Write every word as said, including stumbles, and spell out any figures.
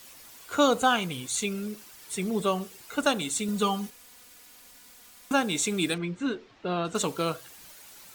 刻在你心心目中，刻在你心中，刻在你心里的名字的这首歌。